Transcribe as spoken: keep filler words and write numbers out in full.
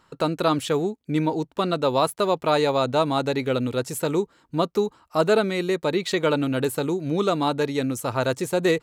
ತಂತ್ರಾಂಶವು ನಿಮ್ಮ ಉತ್ಪನ್ನದ ವಾಸ್ತವಪ್ರಾಯವಾದ ಮಾದರಿಗಳನ್ನು ರಚಿಸಲು ಮತ್ತು ಅದರ ಮೇಲೆ ಪರೀಕ್ಷೆಗಳನ್ನು ನಡೆಸಲು ಮೂಲಮಾದರಿಯನ್ನು ಸಹ ರಚಿಸದೆ